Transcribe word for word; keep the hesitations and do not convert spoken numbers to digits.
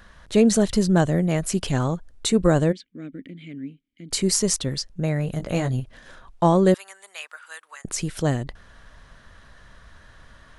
James left his mother, Nancy Kell, two brothers, Robert and Henry, and two sisters, Mary and Annie, all living in the neighborhood whence he fled.